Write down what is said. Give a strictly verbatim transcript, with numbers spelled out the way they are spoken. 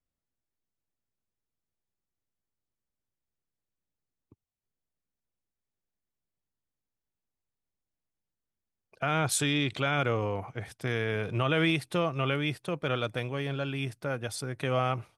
Ah, sí, claro. Este, no la he visto, no la he visto, pero la tengo ahí en la lista. Ya sé de qué va.